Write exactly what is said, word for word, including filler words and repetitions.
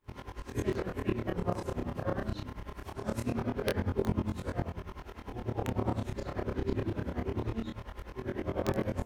seja feita a nossa vontade, assim na terra como no céu. O pão nosso de cada dia, dai-nos hoje, e perdoai as